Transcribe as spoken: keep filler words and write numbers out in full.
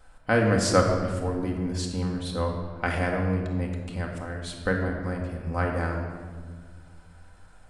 I had my supper before leaving the steamer, so I had only to make a campfire, spread my blanket, and lie down.